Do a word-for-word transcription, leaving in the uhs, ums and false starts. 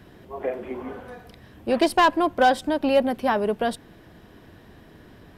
યોગેશભાઈ, આપનો પ્રશ્ન ક્લિયર નથી આવી રહ્યો. પ્રશ્ન